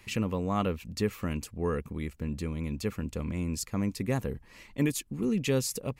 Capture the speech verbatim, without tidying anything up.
of a lot of different work we've been doing in different domains coming together. And it's really just a